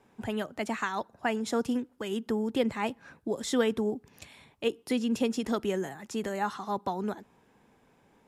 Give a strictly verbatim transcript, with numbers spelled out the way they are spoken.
朋友大家好，欢迎收听唯读电台，我是唯读。诶，最近天气特别冷啊，记得要好好保暖。